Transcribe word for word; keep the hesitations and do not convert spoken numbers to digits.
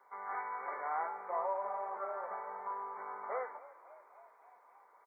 When I saw the first